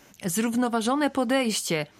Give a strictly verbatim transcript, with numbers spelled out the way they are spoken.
Zrównoważone podejście